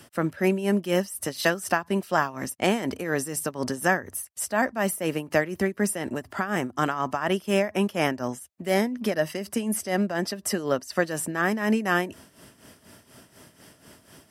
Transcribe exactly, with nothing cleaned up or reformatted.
From premium gifts to show-stopping flowers and irresistible desserts, start by saving thirty-three percent with Prime on all body care and candles. Then get a fifteen stem bunch of tulips for just nine ninety-nine.